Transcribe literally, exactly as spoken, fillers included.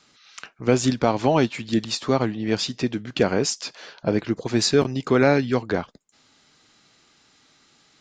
Vasile Parvan a étudié l'histoire à l'université de Bucarest avec le professeur Nicola Iorga.